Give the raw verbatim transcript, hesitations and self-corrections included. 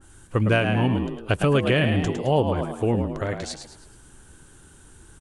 From that moment, I fell again into all my former practices.